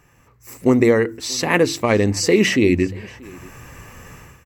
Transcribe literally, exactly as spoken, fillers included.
when they are satisfied and satiated,